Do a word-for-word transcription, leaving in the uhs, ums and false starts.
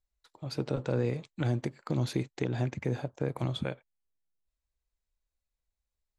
cuando se trata de la gente que conociste, la gente que dejaste de conocer.